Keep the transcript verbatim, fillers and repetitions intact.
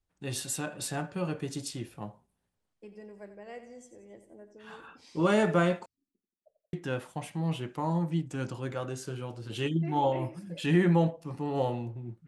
Et ça, ça- c'est un peu répétitif, hein. Et de nouvelles maladies sur Grey's Anatomy. Ouais, bah écoute, euh, franchement, j'ai pas envie de, de regarder ce genre de... J'ai eu C'est mon, vrai. j'ai eu mon, mon,